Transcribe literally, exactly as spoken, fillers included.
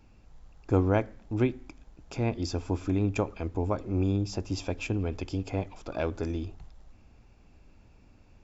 geriatric care is A fulfilling job and provides me satisfaction when taking care of the elderly